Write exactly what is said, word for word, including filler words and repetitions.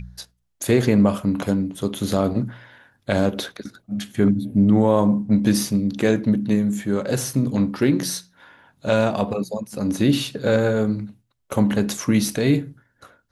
Ferien machen können, sozusagen. Er hat gesagt, wir müssen nur ein bisschen Geld mitnehmen für Essen und Drinks, äh, aber sonst an sich ähm, komplett Free Stay.